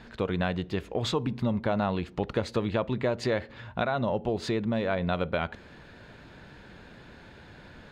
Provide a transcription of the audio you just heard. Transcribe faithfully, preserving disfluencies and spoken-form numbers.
ktorý nájdete v osobitnom kanáli v podcastových aplikáciách a ráno o pol siedmej aj na webe.